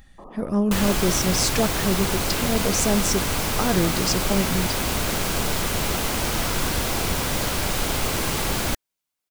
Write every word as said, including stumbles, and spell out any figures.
Her own helplessness struck her with a terrible sense of utter disappointment.